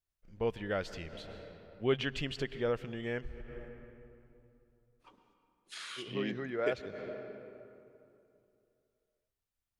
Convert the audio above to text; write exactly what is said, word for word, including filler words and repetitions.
Both of your guys' teams. Would your team stick together for the new game? Who, who are you asking?